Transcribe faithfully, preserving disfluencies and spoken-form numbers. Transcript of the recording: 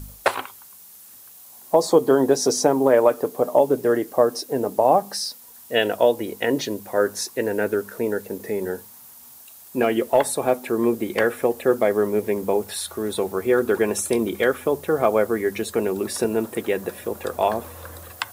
Also, during this assembly, I like to put all the dirty parts in a box and all the engine parts in another cleaner container. Now, you also have to remove the air filter by removing both screws over here. They're going to stay in the air filter, however, you're just going to loosen them to get the filter off.